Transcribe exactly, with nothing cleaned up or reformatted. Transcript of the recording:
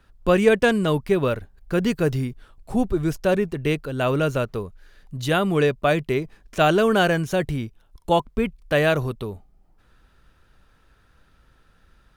पर्यटन नौकेवर कधीकधी खूप विस्तारित डेक लावला जातो, ज्यामुळे पायटे चालवणाऱ्यांसाठी 'कॉकपिट' तयार होतो.